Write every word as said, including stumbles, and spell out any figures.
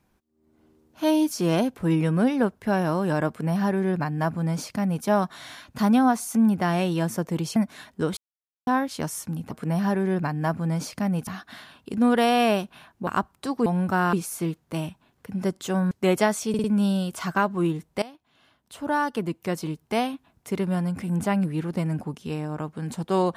헤이지의 볼륨을 높여요. 여러분의 하루를 만나보는 시간이죠. 다녀왔습니다에 이어서 들으신 로시아르였습니다. 분의 하루를 만나보는 시간이죠. 이 노래 뭐 앞두고 뭔가 있을 때, 근데 좀 내 자신이 작아 보일 때, 초라하게 느껴질 때 들으면 굉장히 위로되는 곡이에요. 여러분, 저도